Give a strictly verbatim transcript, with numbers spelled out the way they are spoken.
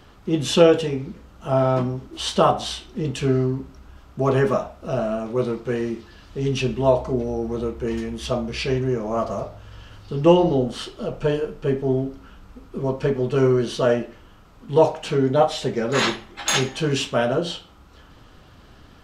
inserting um, studs into whatever, uh, whether it be the engine block or whether it be in some machinery or other. The normals, uh, pe people, what people do is they lock two nuts together with, with two spanners.